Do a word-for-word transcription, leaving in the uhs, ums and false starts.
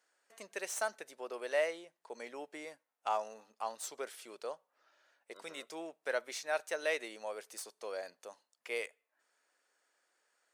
Interessante tipo dove lei, come i lupi, ha un, ha un super fiuto e quindi Mhm. tu per avvicinarti a lei devi muoverti sotto vento, che